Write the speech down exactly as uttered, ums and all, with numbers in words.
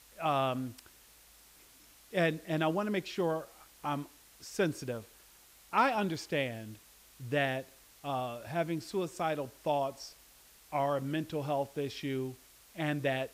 um, and, and I want to make sure I'm sensitive. I understand that uh, having suicidal thoughts are a mental health issue, and that